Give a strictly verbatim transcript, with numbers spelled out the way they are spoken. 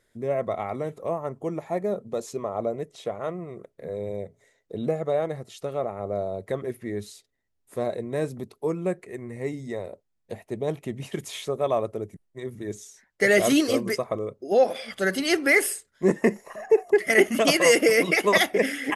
لعبة اعلنت اه عن كل حاجة، بس ما اعلنتش عن آه اللعبة يعني هتشتغل على كام اف بي اس. فالناس بتقولك ان هي احتمال كبير تشتغل على ثلاثين اف بي اس. مش عارف ثلاثين اف الكلام ده بي. صح ولا اوه ثلاثين اف بي اس. لا. ثلاثين. والله.